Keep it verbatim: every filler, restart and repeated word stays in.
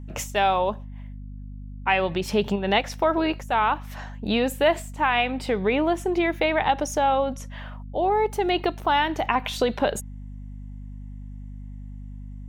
So I will be taking the next four weeks off. Use this time to re-listen to your favorite episodes or to make a plan to actually put